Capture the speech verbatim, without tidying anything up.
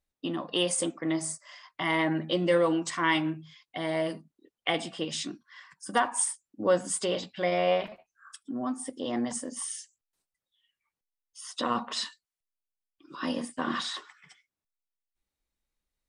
you know, asynchronous, um, in their own time uh, education. So that's was the state of play. And once again, this is stopped. Why is that?